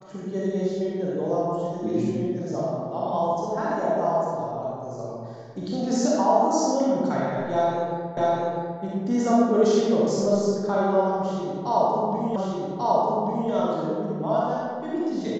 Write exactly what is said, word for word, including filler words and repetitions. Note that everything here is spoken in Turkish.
Türkiye'de geçmeyebilir, dolar bu şekilde Hı hı. geçmeyebilir zamanında ama altın her yerde altın var baktığın zaman. İkincisi altın sınırlı bir kaynak. Yani yani bittiği zaman böyle şey yok. Sınırsız bir kaynağı olan bir şey değil. Altın dünya şey değil. Altın dünya üzerinde bir maden ve bitecek.